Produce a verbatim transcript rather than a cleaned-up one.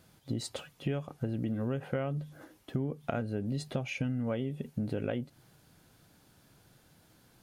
This structure has been referred to as a distortion wave in the light.